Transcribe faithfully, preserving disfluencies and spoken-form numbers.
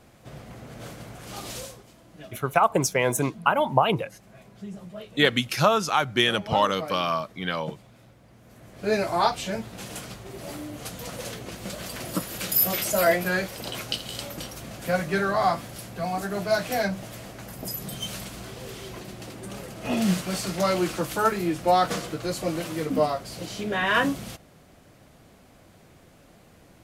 For Falcons fans, and I don't mind it. Yeah, because I've been a part of, uh, you know, an option. Oh, sorry. Okay. Gotta get her off. Don't let her go back in. This is why we prefer to use boxes, but this one didn't get a box. Is she mad?